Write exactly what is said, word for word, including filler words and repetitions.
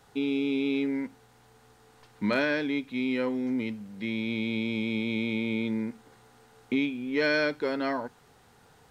مالك يوم الدين إياك نعبد